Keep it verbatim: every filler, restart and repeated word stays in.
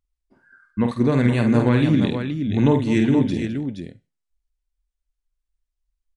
Но когда на меня навалили многие люди,